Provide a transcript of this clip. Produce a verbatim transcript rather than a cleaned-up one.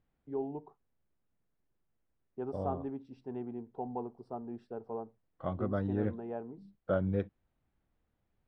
yolluk ya da Aa, sandviç işte ne bileyim ton balıklı sandviçler falan kanka ben deniz yerim. kenarında yer miyiz? Ben net